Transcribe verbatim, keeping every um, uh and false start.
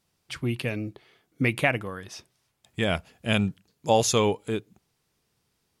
which we can make categories. Yeah, and also it